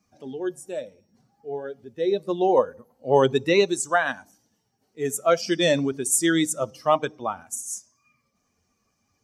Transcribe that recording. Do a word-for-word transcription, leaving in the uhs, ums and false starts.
the Lord's Day, or the day of the Lord, or the day of his wrath, is ushered in with a series of trumpet blasts.